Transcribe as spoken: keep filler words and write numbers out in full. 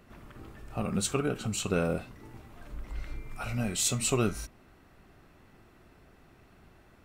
Hold on, there's got to be like some sort of... I don't know, some sort of...